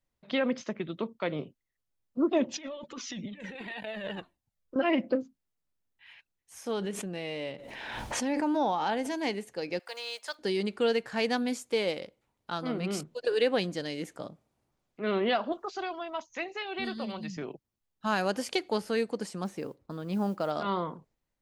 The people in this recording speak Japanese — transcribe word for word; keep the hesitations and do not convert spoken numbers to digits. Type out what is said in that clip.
諦めてたけど、どっかに、地方都市にないと。そうですね。それがもうあれじゃないですか。逆にちょっとユニクロで買いだめして、あの、メキシうんうん。コで売ればいいんじゃないですか。うん、いや、本当それ思います。全然売うんれるとうんうん。思うんですよ。はい。私結構そういうことしますよ。あの、日本かうらん。